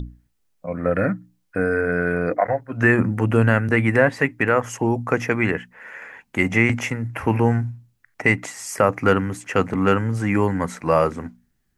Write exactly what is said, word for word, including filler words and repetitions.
oraları. Ee, ama bu de, bu dönemde gidersek biraz soğuk kaçabilir. Gece için tulum, teçhizatlarımız, çadırlarımız iyi olması lazım.